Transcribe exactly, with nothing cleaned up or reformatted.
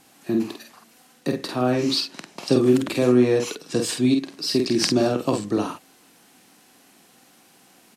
and at times the wind carried the sweet, sickly smell of blood.